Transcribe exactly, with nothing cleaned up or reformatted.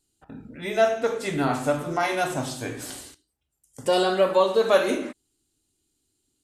ঋণাত্মক চিহ্ন আসছে, অর্থাৎ মাইনাস আসছে, তাহলে আমরা বলতে পারি